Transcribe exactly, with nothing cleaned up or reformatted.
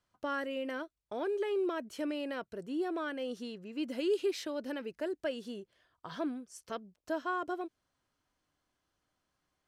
व्यापारेण आन्लैन्-माध्यमेन प्रदीयमानैः विविधैः शोधनविकल्पैः अहं स्तब्धः अभवम्।